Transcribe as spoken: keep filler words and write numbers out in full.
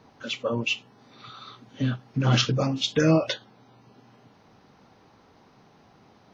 I suppose. Yeah, nicely balanced dart.